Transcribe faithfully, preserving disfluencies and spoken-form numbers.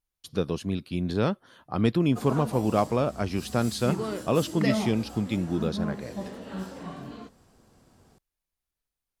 de dos mil quinze emet un informe favorable ajustant-se a les condicions contingudes en aquest.